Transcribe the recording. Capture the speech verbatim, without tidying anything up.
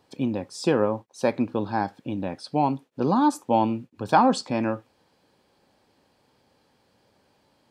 index zero, second will have index one, the last one with our scanner